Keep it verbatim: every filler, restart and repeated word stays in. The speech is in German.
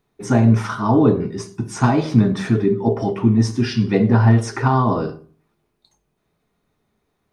seinen Frauen ist bezeichnend für den opportunistischen Wendehals Karl.